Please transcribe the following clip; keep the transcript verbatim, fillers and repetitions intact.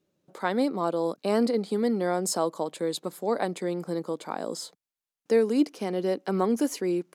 primate model and in human neuron cell cultures before entering clinical trials. Their lead candidate among the three